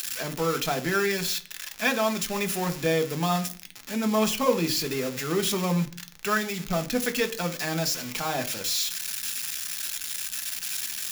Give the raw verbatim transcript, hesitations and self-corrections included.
Emperor Tiberius, and on the twenty-fourth day of the month, in the most holy city of Jerusalem, during the pontificate of Annas and Caiaphas.